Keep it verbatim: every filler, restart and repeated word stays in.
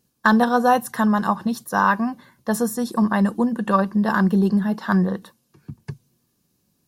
Andererseits kann man auch nicht sagen, dass es sich um eine unbedeutende Angelegenheit handelt.